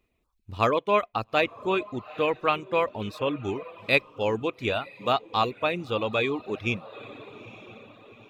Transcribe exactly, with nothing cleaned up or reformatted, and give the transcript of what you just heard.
ভাৰতৰ আটাইতকৈ উত্তৰ প্ৰান্তৰ অঞ্চলবোৰ এক পৰ্বতীয়া বা আলপাইন জলবায়ুৰ অধীন।